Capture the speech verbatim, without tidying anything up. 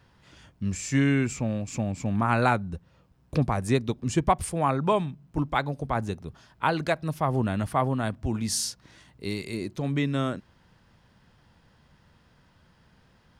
Monsieur son son son malade compas direct donc monsieur pas font album pour pas gon compas direct. Al gat dans Favona, dans Favona police et, et tomber dans